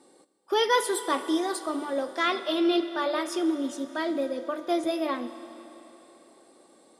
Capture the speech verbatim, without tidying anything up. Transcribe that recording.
Juega sus partidos como local en el Palacio Municipal de Deportes de Gral.